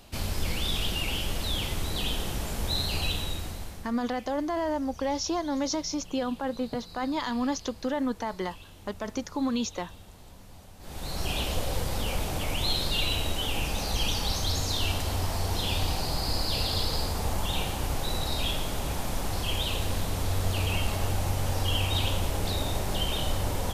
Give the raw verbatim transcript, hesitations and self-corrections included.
Amb el retorn de la democràcia només existia un partit a Espanya amb una estructura notable, el Partit Comunista.